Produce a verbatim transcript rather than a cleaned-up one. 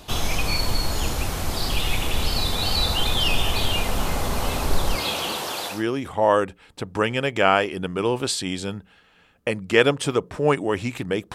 Really hard to bring in a guy in the middle of a season and get him to the point where he can make